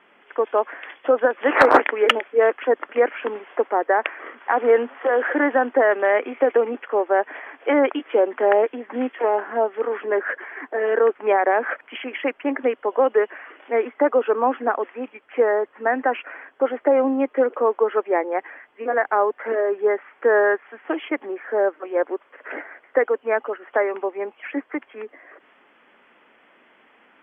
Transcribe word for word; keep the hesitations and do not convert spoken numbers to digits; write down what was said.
to co zazwyczaj kupujemy przed pierwszego listopada, a więc chryzantemy i te doniczkowe, i cięte, i znicze w różnych rozmiarach. Dzisiejszej pięknej pogody i z tego, że można odwiedzić cmentarz, korzystają nie tylko gorzowianie. Wiele aut jest z sąsiednich województw. Z tego dnia korzystają bowiem wszyscy ci,